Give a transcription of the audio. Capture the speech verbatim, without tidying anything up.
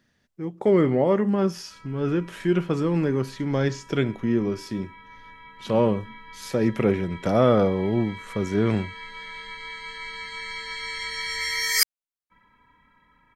Eu comemoro, mas, mas eu prefiro fazer um negocinho mais tranquilo, assim. Só sair pra jantar ou fazer um.